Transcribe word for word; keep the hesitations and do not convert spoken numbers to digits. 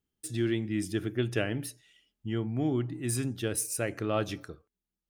during these difficult times, your mood isn't just psychological.